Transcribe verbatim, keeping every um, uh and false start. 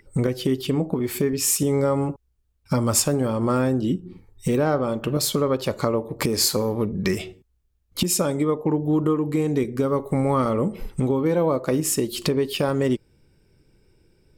nga kye kimu ku bifo ebisingamu amasanyu amangi era abantu basula bakyakala okukeesa obudde. Kisangibwa ku luguudo olugenda e Ggaba ku mwalo ng'obeera waakayisa ekitebe kya Amerika